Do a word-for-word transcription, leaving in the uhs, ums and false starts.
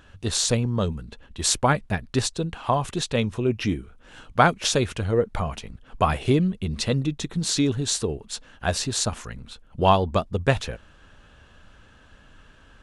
This same moment, despite that distant, half-disdainful adieu, vouchsafed to her at parting, by him intended to conceal his thoughts as his sufferings, while but the better